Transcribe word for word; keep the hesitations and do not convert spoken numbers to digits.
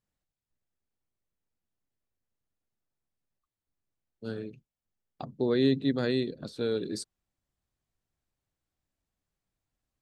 भाई आपको वही है कि भाई ऐसे इस